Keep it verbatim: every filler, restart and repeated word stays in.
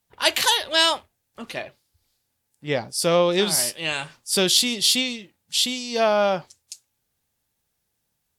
I kind of, well, okay. Yeah, so it was, right, yeah. So she, she, she, uh,